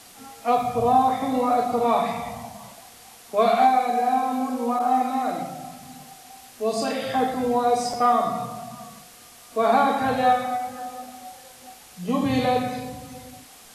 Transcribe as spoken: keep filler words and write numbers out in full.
أفراح وأتراح، وآلام وآمال، وصحة وأسقام. وهكذا جبلت